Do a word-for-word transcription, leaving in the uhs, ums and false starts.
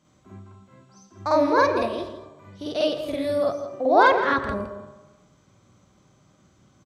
On one day, he ate through one apple.